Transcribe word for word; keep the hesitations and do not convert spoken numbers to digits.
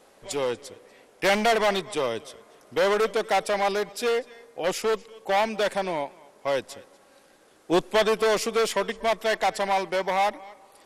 হয়েছে, টেন্ডার বাণিজ্য হয়েছে, ব্যবহৃত কাঁচামালের চেয়ে ওষুধ কম দেখানো হয়েছে, উৎপাদিত ওষুধের সঠিক মাত্রায় কাঁচামাল ব্যবহার